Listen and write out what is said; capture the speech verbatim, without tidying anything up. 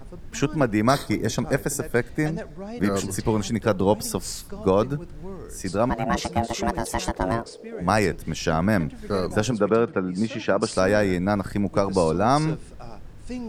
פשוט מדהימה, כי יש שם אפס אפקטים, והיא פשוט סיפור שנקרא Drops of God, סדרה מדהימה שכן, אתה שומע את הנושא שאתה אומר. מאיית, משעמם. זה שמדברת על מישהי שאבא שלה היה היינן הכי מוכר בעולם,